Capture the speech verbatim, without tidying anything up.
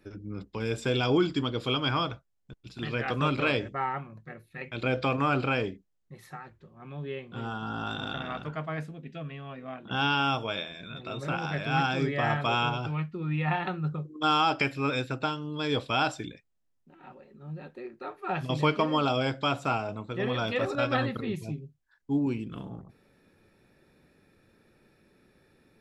Puede ser la última, que fue la mejor. El, el retorno del rey. Vamos, perfecto. El retorno del rey. Exacto, vamos bien. Ah. Me va a tocar pagar ese pepito mío, Iván. Ah, bueno, entonces, ay, papá. Estuve estudiando. No, que esas están medio fáciles. Ah, bueno, ya te tan fácil. No fue como la vez pasada, no fue como la vez pasada. ¿Qué es más difícil? Uy, no.